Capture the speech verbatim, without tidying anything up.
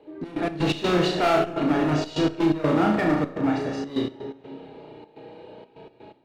実証した時もありますし、集金所を何回も取ってましたし、